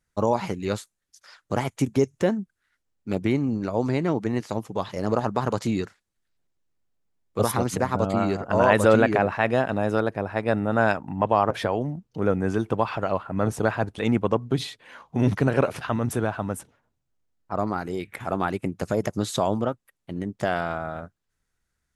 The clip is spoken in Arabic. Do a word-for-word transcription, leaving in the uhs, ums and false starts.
مراحل يا اسطى، مراحل كتير جدا ما بين العوم هنا وبين إنك تعوم في بحر. يعني انا بروح البحر بطير، بروح اصلا اعمل سباحه بطير، انا انا اه عايز اقول لك على بطير. حاجه انا عايز اقول لك على حاجه ان انا ما بعرفش اعوم، ولو نزلت بحر او حمام سباحه بتلاقيني بضبش، وممكن اغرق في حمام سباحه مثلا. حرام عليك، حرام عليك، انت فايتك نص عمرك ان انت